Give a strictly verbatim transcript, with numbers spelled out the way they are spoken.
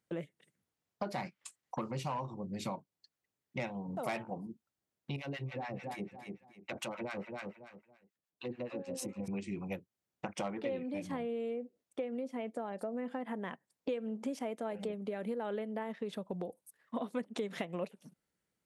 เลยเข้าใจคนไม่ชอบก็คือคนไม่ชอบอย่างแฟนผมนี่ก็เล่นไม่ได้เลยเกมเกมจับจอยไม่ได้ไม่ได้ไม่ได้เล่นได้แต่เจ็ดสิบในมือถือเหมือนกันจับจอยไม่เป็นเกมที่ใช้เกมที่ใช้จอยก็ไม่ค่อยถนัดเกมที่ใช้จอยเกมเดียวที่เราเล่นได้คือโชโกโบเพราะมันเกมแข่งรถ